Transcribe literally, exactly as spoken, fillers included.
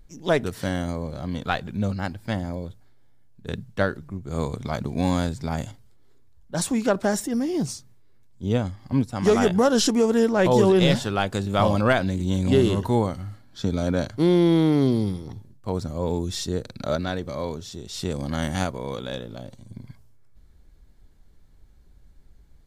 like the fan hoes. I mean, like no, not the fan hoes. The dirt group of hoes, like the ones like. That's where you gotta pass to your mans. Yeah, I'm just talking yo, about. Yo, your like, brother should be over there like yo. In extra, like, cause if I oh. want to rap, nigga, you ain't gonna yeah, record yeah. shit like that. Mm. Posting old shit, uh, not even old shit, shit when I ain't have an old lady like.